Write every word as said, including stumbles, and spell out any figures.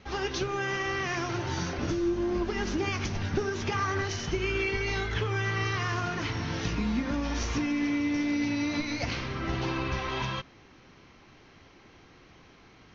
Who is next? Who's gonna steal your crown? You'll see.